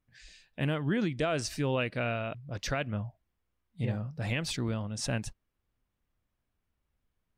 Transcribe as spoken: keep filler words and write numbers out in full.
And it really does feel like a, a treadmill, you yeah. know, the hamster wheel in a sense.